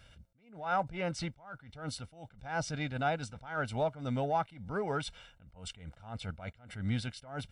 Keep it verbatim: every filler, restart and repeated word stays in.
Meanwhile, P N C Park returns to full capacity tonight as the Pirates welcome the Milwaukee Brewers, and post-game concert by country music stars